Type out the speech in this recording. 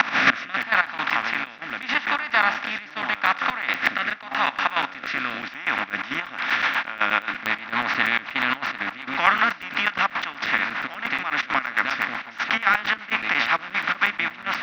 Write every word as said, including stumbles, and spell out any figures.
মাথায় রাখা উচিত ছিল। বিশেষ করে যারা স্কি রিসোর্টে কাজ করে তাদের কথাও ভাবা উচিত ছিল। করোনার দ্বিতীয় ধাপ চলছে, অনেক মানুষ মারা গেছে। স্কি আয়োজন দেখতে স্বাভাবিকভাবেই বিভিন্ন